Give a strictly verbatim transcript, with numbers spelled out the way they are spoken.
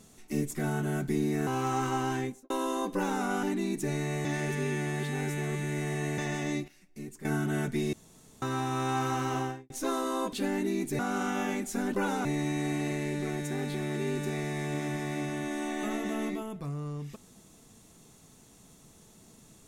It's gonna be a night, so briny day. It's gonna be a night, so shiny day, bright and bright, bright and shiny day.